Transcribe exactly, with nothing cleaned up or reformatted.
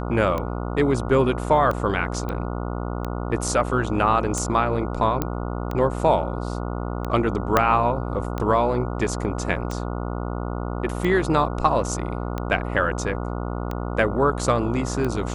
No, it was builded far from accident. It suffers not in smiling pomp, nor falls under the brow of thralling discontent. It fears not policy, that heretic, that works on leases of